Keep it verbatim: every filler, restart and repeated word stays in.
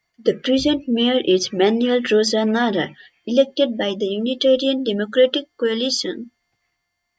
The present mayor is Manuel Rosa Nara, elected by the Unitarian Democratic Coalition.